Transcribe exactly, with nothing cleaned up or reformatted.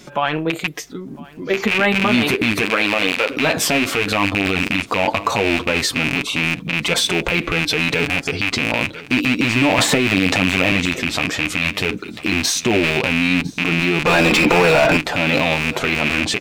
Fine, we could we could rain money. You could, you could rain money, but let's say, for example, that you've got a cold basement which you, you just store paper in, so you don't have the heating on. It is not a saving in terms of energy consumption for you to install a new renewable energy boiler and turn it on three hundred sixty